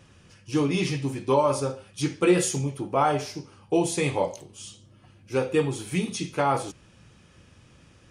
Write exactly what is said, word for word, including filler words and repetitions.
de origem duvidosa, de preço muito baixo ou sem rótulos. Já temos vinte casos